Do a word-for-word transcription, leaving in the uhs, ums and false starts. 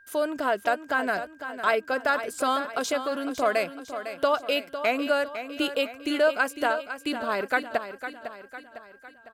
Phone घालतात कानाक, आयकतात सोंग अशें करून थोडे, तो एक एंगर ती एक तिडक आसता ती भायर काडटा.